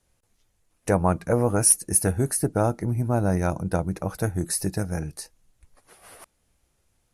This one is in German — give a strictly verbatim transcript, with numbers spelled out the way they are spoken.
Der Mount Everest ist der höchste Berg im Himalaya und damit auch der höchste der Welt.